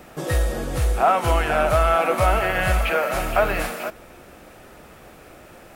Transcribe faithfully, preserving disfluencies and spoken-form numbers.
هموی اربعین که علی